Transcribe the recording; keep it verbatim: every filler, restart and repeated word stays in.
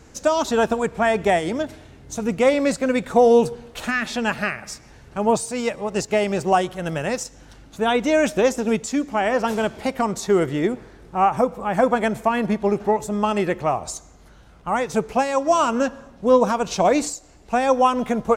Started, I thought we'd play a game. So the game is going to be called Cash in a Hat. And we'll see what this game is like in a minute. So the idea is this. There's going to be two players. I'm going to pick on two of you. Uh, hope, I hope I can find people who've brought some money to class. All right, so player one will have a choice. Player one can put